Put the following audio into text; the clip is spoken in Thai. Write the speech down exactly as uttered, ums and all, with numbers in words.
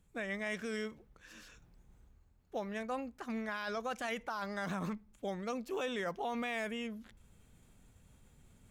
แต่ยังไงคือผมยังต้องทำงานแล้วก็ใช้ตังค์อะครับผมต้องช่วยเหลือพ่อแม่ที่